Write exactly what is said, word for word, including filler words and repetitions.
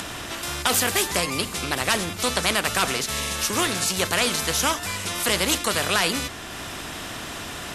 El servei tècnic, manegant tota mena de cables, sorolls i aparells de so, Frederic Oderlein,